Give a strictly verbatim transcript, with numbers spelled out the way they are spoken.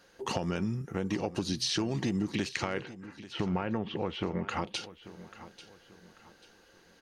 kommen, wenn die Opposition die Möglichkeit zur Meinungsäußerung hat.